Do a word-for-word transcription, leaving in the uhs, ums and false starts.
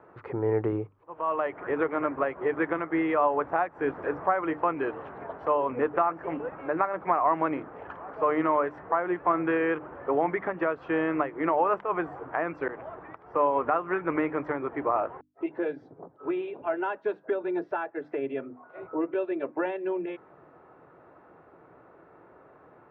community. About like, is there gonna like, is there gonna be uh, with taxes? It's privately funded, so it's not com- it's not gonna come out of our money. So you know, it's privately funded. There won't be congestion. Like you know, all that stuff is answered. So that's really the main concerns that people have. Because we are not just building a soccer stadium, we're building a brand new neighborhood.